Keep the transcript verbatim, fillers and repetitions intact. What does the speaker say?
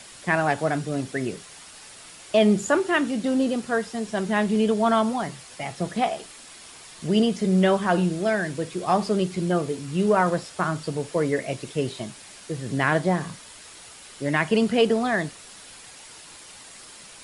kind of like what I'm doing for you. And sometimes you do need in person. Sometimes you need a one-on-one. That's okay. We need to know how you learn, but you also need to know that you are responsible for your education. This is not a job. You're not getting paid to learn.